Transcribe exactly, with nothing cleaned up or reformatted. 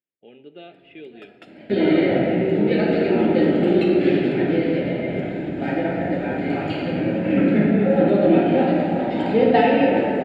Onda da şey oluyor.